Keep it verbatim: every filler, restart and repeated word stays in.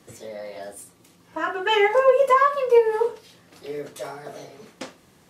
Serious. Papa Bear, who are you talking to? You darling.